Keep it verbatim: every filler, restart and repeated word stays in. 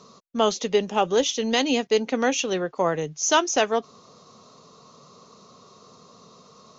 Most have been published and many have been commercially recorded, some several